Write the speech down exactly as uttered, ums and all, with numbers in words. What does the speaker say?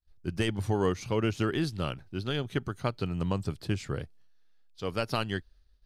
the day before Rosh Chodesh, there is none. There's no Yom Kippur Katan in the month of Tishrei. So if that's on your